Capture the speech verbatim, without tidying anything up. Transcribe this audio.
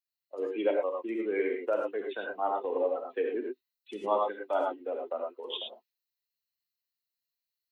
a decir a partir de tal fecha en marzo van a hacer, si no hacen tal y tal, tal cosa.